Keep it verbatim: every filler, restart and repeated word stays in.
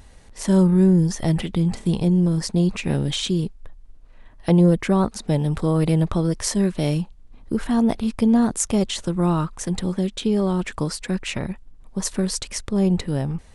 So Ruse entered into the inmost nature of a sheep. I knew a draughtsman employed in a public survey who found that he could not sketch the rocks until their geological structure was first explained to him.